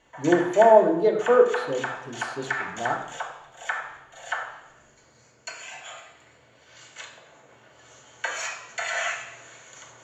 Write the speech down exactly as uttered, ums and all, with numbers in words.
"You'll fall and get hurt," said his sister Dot.